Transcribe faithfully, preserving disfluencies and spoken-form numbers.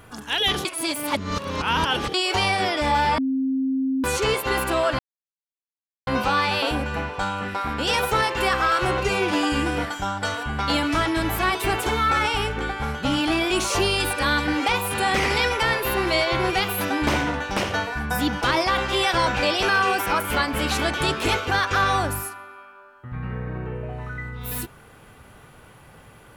Alles. Sie ist halt die wilde Schießpistole Weib. Ihr folgt der arme Billy, ihr Mann und Zeitvertreib. Die Lilly schießt am besten im ganzen wilden Westen. Sie ballert ihrer Billy Maus aus zwanzig Schritt die Kippe aus.